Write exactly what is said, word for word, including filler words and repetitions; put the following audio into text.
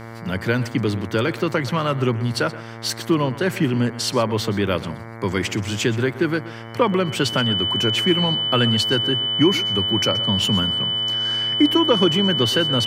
Nakrętki bez butelek to tak zwana drobnica, z którą te firmy słabo sobie radzą. Po wejściu w życie dyrektywy problem przestanie dokuczać firmom, ale niestety już dokucza konsumentom. I tu dochodzimy do sedna